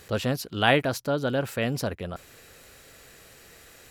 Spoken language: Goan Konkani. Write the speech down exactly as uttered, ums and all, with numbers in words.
तशेंच लायट आसता जाल्यार फॅन सारके ना.